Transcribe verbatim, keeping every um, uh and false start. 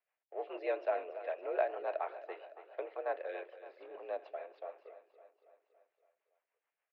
Rufen Sie uns an unter null achtzig, fünfhundertelf, siebenhundertzweiundzwanzig.